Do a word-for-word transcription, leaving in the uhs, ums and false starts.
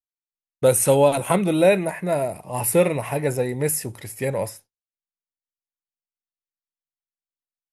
بس هو الحمد لله ان احنا عاصرنا حاجه زي ميسي وكريستيانو اصلا.